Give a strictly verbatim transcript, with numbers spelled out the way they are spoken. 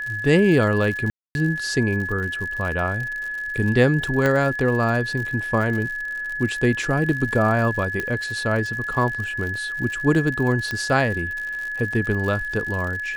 "They are like imprisoned singing birds," replied I, "condemned to wear out their lives in confinement, which they try to beguile by the exercise of accomplishments which would have adorned society had they been left at large."